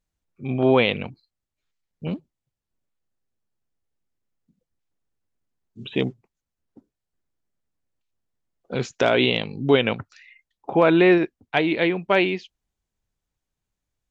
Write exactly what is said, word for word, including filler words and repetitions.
Bueno, ¿m? Sí, está bien. Bueno, ¿cuál es? Hay, hay un país